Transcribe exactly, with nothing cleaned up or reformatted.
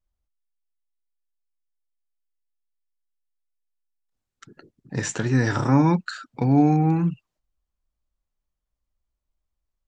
Estrella de rock o